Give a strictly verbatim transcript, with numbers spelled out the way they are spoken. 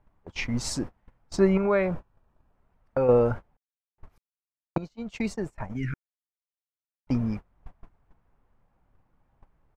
趋势，是因为呃，明星趋势产业定义